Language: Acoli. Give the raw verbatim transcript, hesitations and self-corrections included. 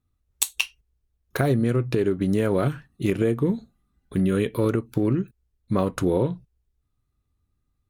Ka imito tedo binyewa, irego onyo i odo pul ma otwo,